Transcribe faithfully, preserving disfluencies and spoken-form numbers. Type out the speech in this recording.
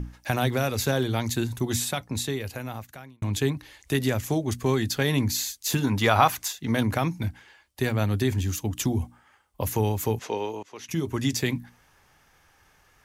Han har ikke været der særlig lang tid. Du kan sagtens se, at han har haft gang i nogle ting. Det, de har fokus på i træningstiden, de har haft imellem kampene, det har været noget defensiv struktur. Og få, få, få, få styr på de ting.